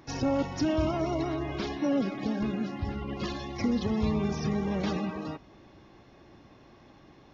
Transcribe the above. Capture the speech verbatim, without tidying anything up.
서툴렀던 그 రోజ이나